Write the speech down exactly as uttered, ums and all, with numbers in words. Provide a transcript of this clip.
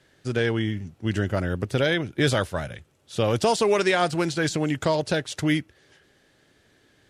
The day we, we drink on air, but today is our Friday. So it's also What Are the Odds Wednesday, so when you call, text, tweet,